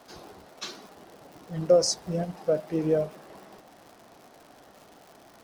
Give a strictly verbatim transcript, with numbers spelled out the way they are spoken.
Endosperm bacteria.